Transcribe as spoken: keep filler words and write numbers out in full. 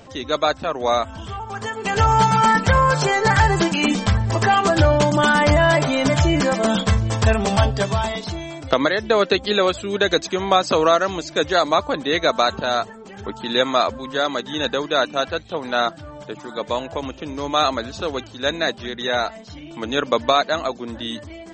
ke gabatarwa. Kamar yadda watakila wasu daga cikin masu sauraron mu suka ji a makon da ya gabata, wakilin ma Abuja Madina Dauda ta tattauna da shugaban kwamitin noma a Majalisar Wakilan Najeriya, Munir Babba Dan Agundi,